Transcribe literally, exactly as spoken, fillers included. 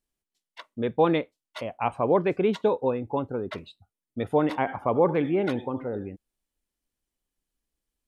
Me pone eh, a favor de Cristo o en contra de Cristo. Me pone a, a favor del bien o en contra del bien.